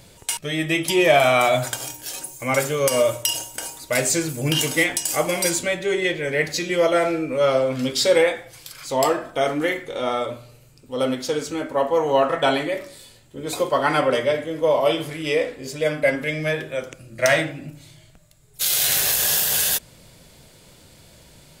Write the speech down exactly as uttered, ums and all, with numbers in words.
तो ये देखिए हमारा जो स्पाइसेस भून चुके हैं। अब हम इसमें जो ये रेड चिली वाला मिक्सर है, सॉल्ट टर्मरिक वाला मिक्सर, इसमें प्रॉपर वाटर डालेंगे क्योंकि इसको पकाना पड़ेगा, क्योंकि ऑयल फ्री है इसलिए हम टेम्परिंग में ड्राई